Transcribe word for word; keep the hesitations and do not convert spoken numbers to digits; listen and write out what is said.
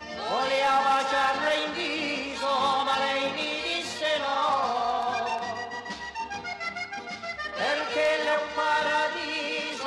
Voleva baciarla in viso, ma lei mi disse no, perché le ho paradiso.